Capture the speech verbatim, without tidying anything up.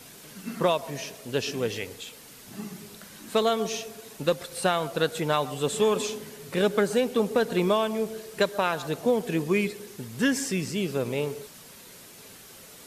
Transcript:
próprios das suas gentes. Falamos da produção tradicional dos Açores, que representa um património capaz de contribuir decisivamente